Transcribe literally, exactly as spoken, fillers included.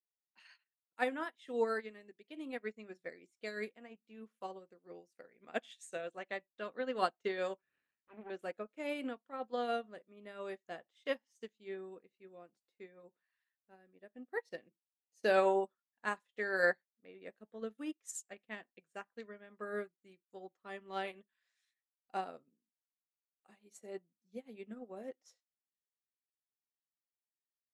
I'm not sure, you know, in the beginning, everything was very scary, and I do follow the rules very much, so it's like, I don't really want to. I was like, "Okay, no problem, let me know if that shifts, if you if you want to, uh, meet up in person." So, after maybe a couple of weeks, I can't exactly remember the full timeline, um, I said, "Yeah, you know what?"